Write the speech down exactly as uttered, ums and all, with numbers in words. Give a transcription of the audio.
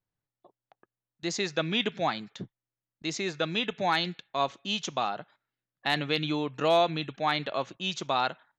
this is the midpoint. This is the midpoint of each bar, and when you draw midpoint of each bar,